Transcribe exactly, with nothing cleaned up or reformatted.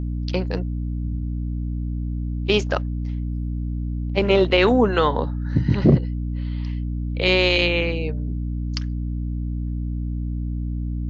Entonces, listo. En el de uno. eh,